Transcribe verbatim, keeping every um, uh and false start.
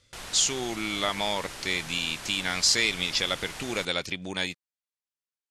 Sulla morte di Tina Anselmi c'è l'apertura della tribuna di